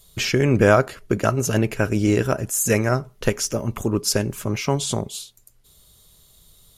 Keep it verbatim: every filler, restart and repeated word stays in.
Schönberg begann seine Karriere als Sänger, Texter und Produzent von Chansons.